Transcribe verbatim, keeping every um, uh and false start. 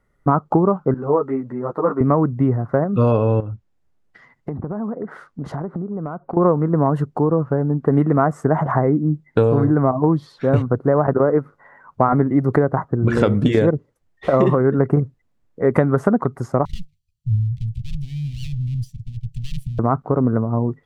مع الكوره اللي هو بي بيعتبر بيموت بيها، اه، فاهم؟ اه. انت بقى واقف مش عارف مين اللي معاه الكوره ومين اللي معهوش الكوره، فاهم؟ انت مين اللي معاه السلاح الحقيقي ومين اه، اللي معهوش، فاهم؟ فتلاقي واحد واقف وعامل ايده كده تحت مخبيها. التيشيرت. اه، هو يقول لك ايه. إيه كان، بس انا كنت الصراحه اللي معاه الكوره من اللي معهوش.